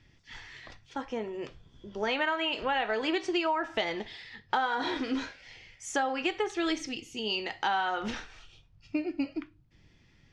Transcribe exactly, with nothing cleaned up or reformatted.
Fucking blame it on the, whatever, leave it to the orphan. Um, so we get this really sweet scene of